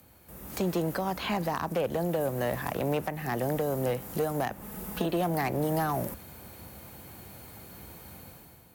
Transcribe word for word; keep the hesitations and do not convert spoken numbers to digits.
จริงๆก็แทบจะอัปเดตเรื่องเดิมเลยค่ะยังมีปัญหาเรื่องเดิมเลยเรื่องแบบพี่ที่ทำงานงี่เง่า